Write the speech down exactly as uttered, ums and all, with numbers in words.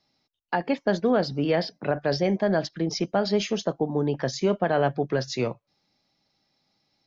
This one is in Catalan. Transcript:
Aquestes dues vies representen els principals eixos de comunicació per a la població.